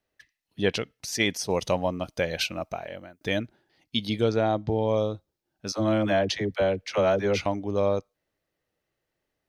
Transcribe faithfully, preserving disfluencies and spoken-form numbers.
ugye csak szétszórtan vannak teljesen a pálya mentén. Így igazából ez a nagyon elcsépelt, családias hangulat